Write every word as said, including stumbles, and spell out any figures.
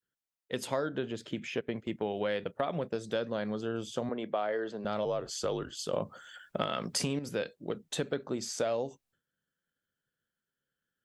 it's hard to just keep shipping people away. The problem with this deadline was there's so many buyers and not a lot of sellers. So um, teams that would typically sell